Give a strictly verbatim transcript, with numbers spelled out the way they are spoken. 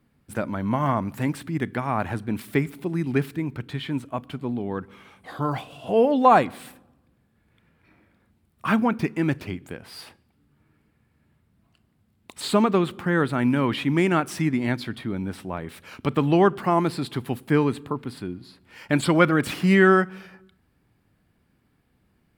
is that my mom, thanks be to God, has been faithfully lifting petitions up to the Lord her whole life. I want to imitate this. Some of those prayers I know she may not see the answer to in this life, but the Lord promises to fulfill His purposes. And so whether it's here